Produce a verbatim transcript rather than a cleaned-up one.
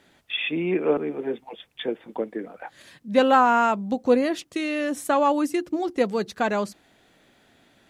și îi urez mult succes în continuare. De la București s-au auzit multe voci care au spus